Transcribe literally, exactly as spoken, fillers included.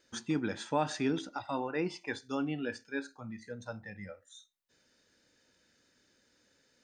combustibles fòssils afavoreix que es donin les tres condicions anteriors.